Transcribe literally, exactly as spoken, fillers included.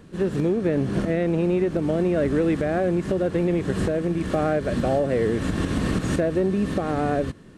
Just moving, and he needed the money like really bad, and he sold that thing to me for seventy-five doll hairs. seventy-five